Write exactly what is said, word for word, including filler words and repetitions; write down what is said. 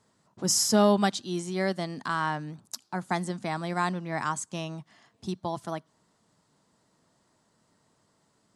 was so much easier than um, our friends and family around when we were asking people for like